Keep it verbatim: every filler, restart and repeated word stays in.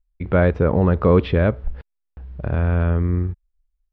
ik bij het uh, online coachen heb. Um,